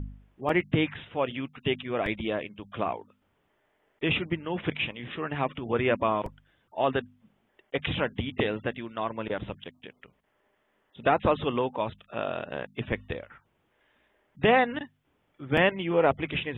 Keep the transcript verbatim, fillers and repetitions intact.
what it takes for you to take your idea into cloud. There should be no friction. You shouldn't have to worry about all the extra details that you normally are subjected to. So that's also low cost uh, effect there. Then when your application is